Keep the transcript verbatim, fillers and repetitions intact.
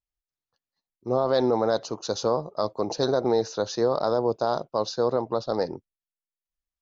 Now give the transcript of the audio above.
No havent nomenat successor, el Consell d'Administració ha de votar pel seu reemplaçament.